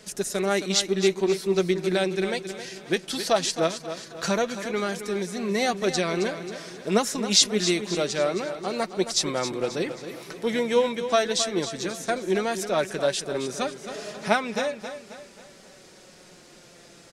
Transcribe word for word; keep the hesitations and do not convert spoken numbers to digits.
İşte sanayi işbirliği konusunda bilgilendirmek ve TUSAŞ'la Karabük Üniversitemizin ne yapacağını, nasıl işbirliği kuracağını anlatmak için ben buradayım. Bugün yoğun bir paylaşım yapacağız. Hem üniversite arkadaşlarımıza hem de